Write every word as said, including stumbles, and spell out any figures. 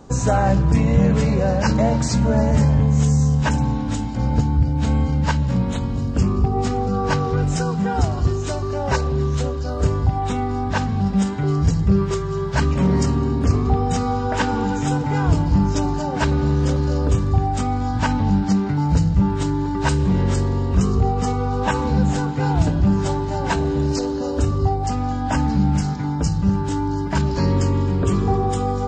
Siberia Express. Oh, it's so cold, it's so cold, it's so cold. Oh, it's so cold, it's so cold, it's so cold.